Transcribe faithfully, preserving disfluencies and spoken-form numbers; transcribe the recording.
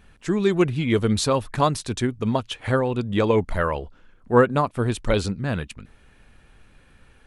Truly would he of himself constitute the much-heralded Yellow Peril, were it not for his present management.